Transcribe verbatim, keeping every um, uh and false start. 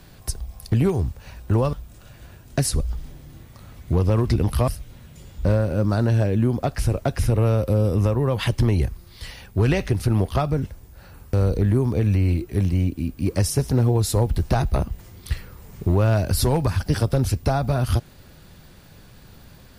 اليوم الوضع أسوأ وضرورة الإنقاذ معناها اليوم أكثر أكثر ضرورة وحتمية. ولكن في المقابل اليوم اللي اللي يأسفنا هو صعوبة التعبئة، وصعوبة حقيقة في التعبئة